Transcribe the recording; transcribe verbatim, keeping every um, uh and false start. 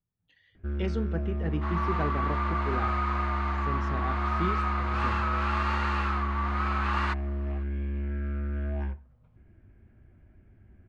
És un petit edifici del barroc popular, sense absis exempt.